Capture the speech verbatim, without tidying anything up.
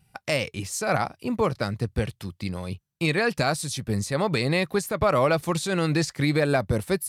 è e sarà importante per tutti noi. In realtà, se ci pensiamo bene, questa parola forse non descrive alla perfezione